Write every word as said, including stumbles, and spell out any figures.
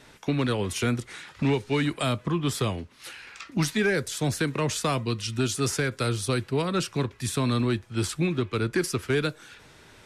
com Manuel Alexandre no apoio à produção. Os diretos são sempre aos sábados das dezassete às dezoito horas, com repetição na noite da segunda para terça-feira,